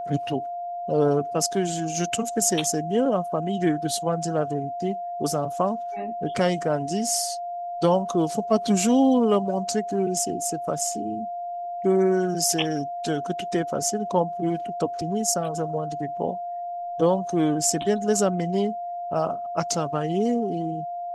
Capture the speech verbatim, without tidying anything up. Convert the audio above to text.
plutôt. Euh, parce que je, je trouve que c'est, c'est mieux en famille de, de souvent dire la vérité aux enfants Ouais. euh, quand ils grandissent. Donc, euh, faut pas toujours leur montrer que c'est, c'est facile, que c'est, que tout est facile, qu'on peut tout obtenir sans un moindre effort. Donc, euh, c'est bien de les amener à, à travailler